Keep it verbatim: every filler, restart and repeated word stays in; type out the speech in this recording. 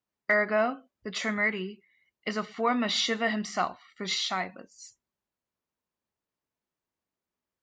Ergo, the Trimurti is a form of Shiva himself for Shaivas.